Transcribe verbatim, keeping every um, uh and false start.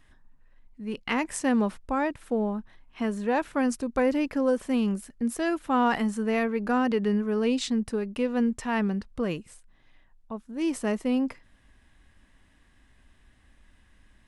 The axiom of Part four has reference to particular things insofar as they are regarded in relation to a given time and place. Of this, I think,